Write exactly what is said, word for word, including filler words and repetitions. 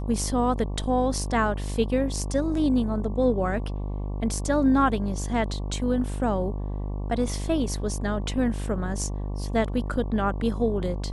we saw the tall, stout figure still leaning on the bulwark and still nodding his head to and fro, but his face was now turned from us so that we could not behold it.